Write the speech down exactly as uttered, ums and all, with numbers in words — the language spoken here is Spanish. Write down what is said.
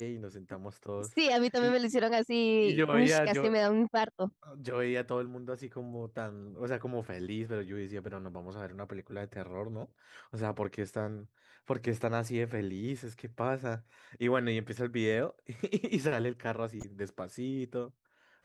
y nos sentamos todos. Sí, a mí también Y, me lo hicieron y así, yo uy, veía, casi yo, me da un infarto. yo veía a todo el mundo así como tan, o sea, como feliz, pero yo decía, pero nos vamos a ver una película de terror, ¿no? O sea, ¿por qué están, por qué están así de felices? ¿Qué pasa? Y bueno, y empieza el video y sale el carro así despacito.